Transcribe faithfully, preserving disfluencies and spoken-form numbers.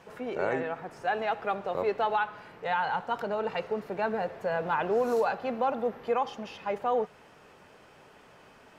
توفيق يعني لو هتسالني اكرم توفيق طبعا يعني اعتقد هو اللي هيكون في جبهه معلول، واكيد برضو كيروش مش هيفوت